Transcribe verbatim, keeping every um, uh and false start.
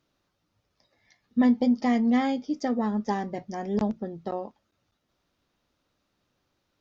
มันเป็นการง่ายที่จะวางจานแบบนั้นลงบนโต๊ะ